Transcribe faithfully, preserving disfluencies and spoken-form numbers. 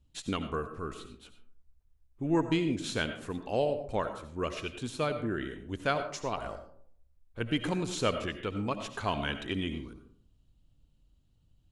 number of persons who were being sent from all parts of Russia to Siberia without trial had become a subject of much comment in England.